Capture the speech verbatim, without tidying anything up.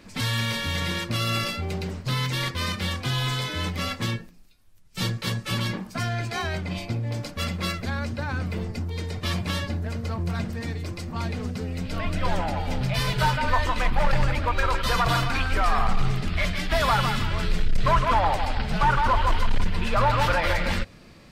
Los mejores tricoteros de Barranquilla, Esteban, Toño, Marcos y el hombre.